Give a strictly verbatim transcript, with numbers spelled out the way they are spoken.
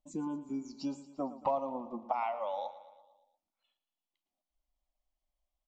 Simmons is just the bottom of the barrel.